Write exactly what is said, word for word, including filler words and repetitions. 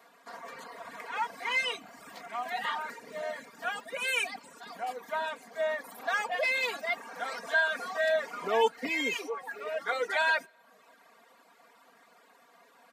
No peace. No justice. No justice.